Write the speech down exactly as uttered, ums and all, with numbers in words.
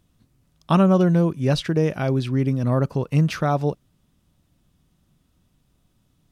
On another note, yesterday I was reading an article in Travel